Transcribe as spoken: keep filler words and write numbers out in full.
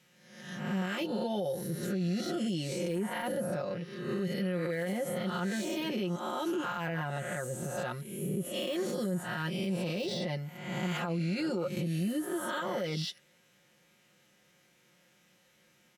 My goal is for you to leave today's episode with an awareness and understanding of the autonomic nervous system, its influence on inhalation, and how you can use this knowledge